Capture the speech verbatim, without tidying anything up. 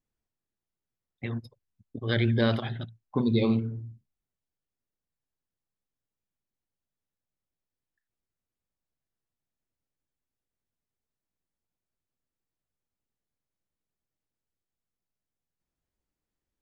ايوه. الغريب ده تحفه، كوميدي قوي.